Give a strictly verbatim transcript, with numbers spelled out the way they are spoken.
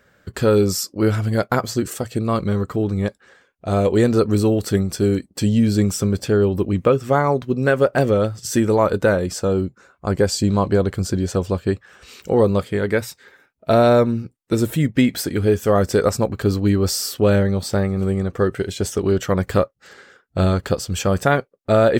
because we were having an absolute fucking nightmare recording it. Uh, we ended up resorting to, to using some material that we both vowed would never ever see the light of day. So I guess you might be able to consider yourself lucky, or unlucky, I guess. Um, there's a few beeps that you'll hear throughout it. That's not because we were swearing or saying anything inappropriate. It's just that we were trying to cut uh, cut some shite out. Uh, if